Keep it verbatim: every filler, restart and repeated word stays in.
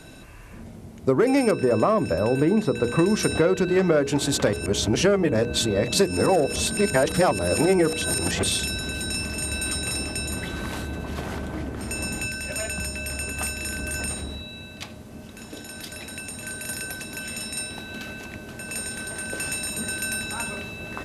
The ringing of the alarm bell means that the crew should go to the emergency station. The exit